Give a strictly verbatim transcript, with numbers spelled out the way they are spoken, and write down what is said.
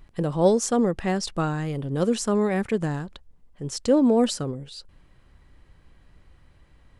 And a whole summer passed by, and another summer after that, and still more summers.